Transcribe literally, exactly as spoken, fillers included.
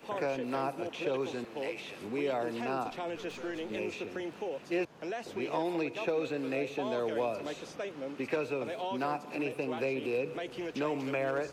not a chosen nation. We are not to challenge this ruling in the Supreme Court. Unless we the only chosen nation there was, because of not anything they did, no merit.